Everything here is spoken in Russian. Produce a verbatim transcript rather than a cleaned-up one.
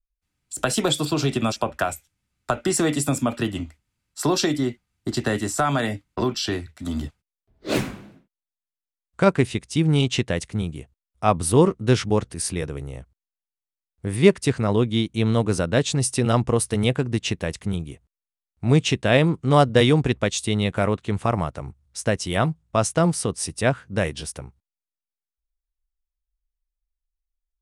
Спасибо, что слушаете наш подкаст. Подписывайтесь на Smart Reading. Слушайте и читайте самые лучшие книги. Как эффективнее читать книги? Обзор дэшборд исследования. В век технологий и многозадачности нам просто некогда читать книги. Мы читаем, но отдаем предпочтение коротким форматам, статьям, постам в соцсетях, дайджестам.